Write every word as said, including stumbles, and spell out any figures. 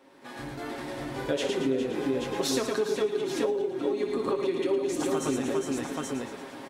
Acho que deixa, deixa. O seu campeão, o seu, o que o campeão, o que faça, faça, faça.